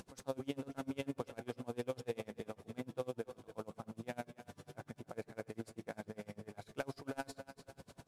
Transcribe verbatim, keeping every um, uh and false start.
hemos estado viendo también pues, varios modelos de, de documentos, de protocolo familiar, las principales características de, de las cláusulas,